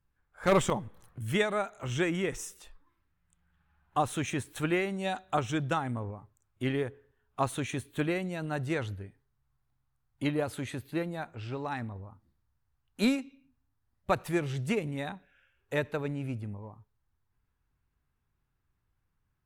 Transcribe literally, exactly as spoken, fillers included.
Хорошо. Вера же есть осуществление ожидаемого или осуществление надежды или осуществление желаемого и подтверждение этого невидимого.